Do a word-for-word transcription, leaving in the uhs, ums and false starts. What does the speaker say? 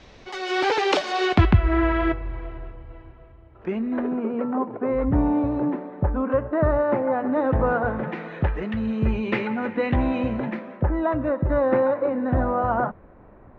Penny no penny, durate aneva. Deni no deni, langate ineva.